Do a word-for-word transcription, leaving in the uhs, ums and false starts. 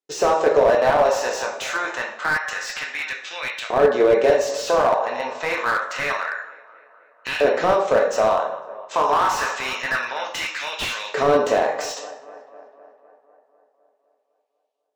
Philosophical analysis of truth and practice can be deployed to argue against Searle and in favor of Taylor. At a conference on philosophy in a multicultural context,